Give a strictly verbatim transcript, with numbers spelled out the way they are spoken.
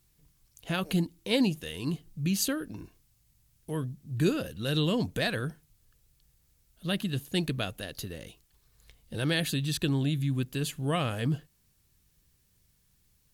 How can anything be certain or good, let alone better? I'd like you to think about that today. And I'm actually just going to leave you with this rhyme.